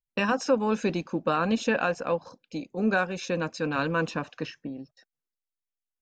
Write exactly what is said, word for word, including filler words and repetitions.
Er hat sowohl für die kubanische als auch die ungarische Nationalmannschaft gespielt.